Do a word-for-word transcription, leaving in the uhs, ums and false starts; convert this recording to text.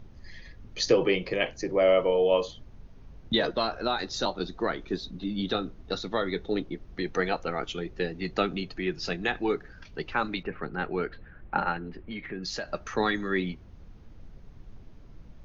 still being connected wherever I was. Yeah, that that itself is great, because you don't. That's a very good point you, you bring up there. Actually, you don't need to be in the same network. They can be different networks, and you can set a primary